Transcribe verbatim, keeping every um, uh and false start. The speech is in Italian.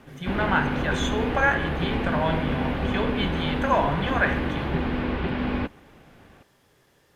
Di una macchia sopra e dietro ogni occhio e dietro ogni orecchio.